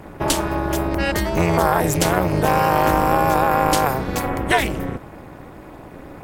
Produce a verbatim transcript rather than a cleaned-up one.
mas não dá.